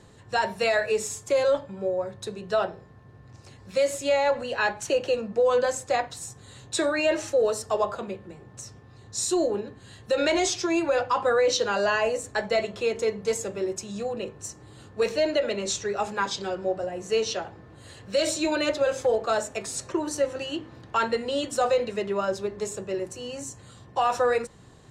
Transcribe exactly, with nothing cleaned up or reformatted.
that there is still more to be done. This year, we are taking bolder steps to reinforce our commitment. Soon, the ministry will operationalize a dedicated disability unit within the Ministry of National Mobilization. This unit will focus exclusively on the needs of individuals with disabilities, offering